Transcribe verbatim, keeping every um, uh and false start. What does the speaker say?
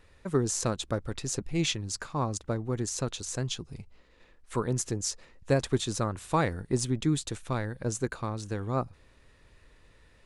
Whatever is such by participation is caused by what is such essentially. For instance, that which is on fire is reduced to fire as the cause thereof.